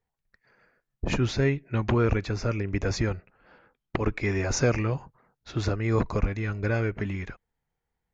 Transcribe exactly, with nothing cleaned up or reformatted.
Yusei no puede rechazar la invitación, porque de hacerlo, sus amigos correrían grave peligro.